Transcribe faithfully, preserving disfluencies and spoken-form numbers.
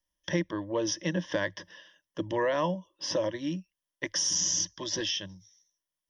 paper was in effect the Burel Sari Exposition.